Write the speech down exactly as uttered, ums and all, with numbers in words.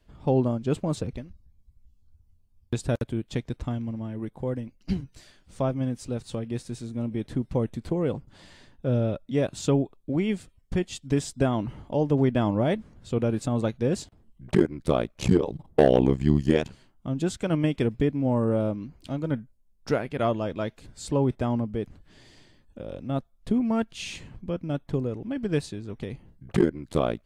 Hold on just one second. Just had to check the time on my recording. Five minutes left, so I guess this is going to be a two-part tutorial. Uh, yeah, so we've pitched this down, all the way down, right? So that it sounds like this. Didn't I kill all of you yet? I'm just going to make it a bit more, um, I'm going to drag it out, like, like slow it down a bit. Uh, not too much, but not too little. Maybe this is okay. Didn't I